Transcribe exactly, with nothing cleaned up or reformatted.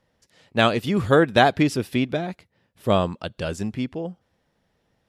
Now, if you heard that piece of feedback from a dozen people,